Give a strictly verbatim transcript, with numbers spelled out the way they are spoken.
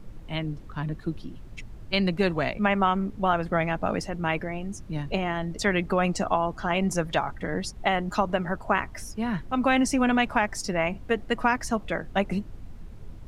and kind of kooky in the good way. My mom, while I was growing up, always had migraines yeah. and started going to all kinds of doctors and called them her quacks. Yeah. I'm going to see one of my quacks today, but the quacks helped her. Like